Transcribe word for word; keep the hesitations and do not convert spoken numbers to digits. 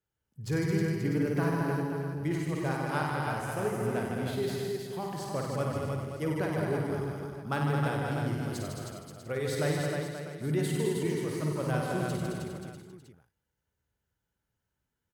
जैविक विविधताका विश्वका आठवटा सबैभन्दा विशेष हटस्पटमध्ये एउटाका रूपमा मान्यता दिइएको छ र यसलाई युनेस्को विश्व सम्पदा सूचीमा